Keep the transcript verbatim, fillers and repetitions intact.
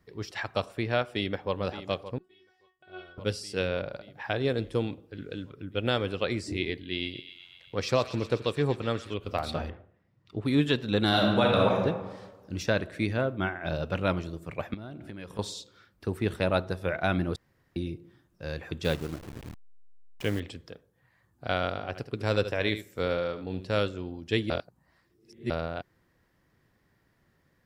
وش تحقق فيها في محور ماذا حققتم. بس حاليا أنتم البرنامج الرئيسي اللي مؤشراتكم مرتبطة فيه هو برنامج تطوير القطاع العام. صحيح. ويوجد لنا مبادرة واحدة نشارك فيها مع برنامج ضيوف الرحمن فيما يخص توفير خيارات دفع آمنة للحجاج والمعتمرين. جميل جدا. أعتقد هذا تعريف ممتاز وجيد.